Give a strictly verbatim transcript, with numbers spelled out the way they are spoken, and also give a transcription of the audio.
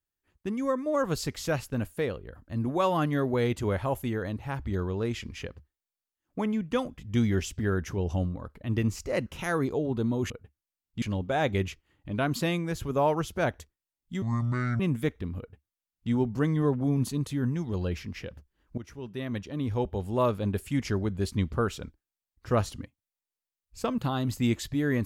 then you are more of a success than a failure, and well on your way to a healthier and happier relationship. When you don't do your spiritual homework and instead carry old emotional baggage, and I'm saying this with all respect, you remain in victimhood. You will bring your wounds into your new relationship, which will damage any hope of love and a future with this new person. Trust me. Sometimes the experience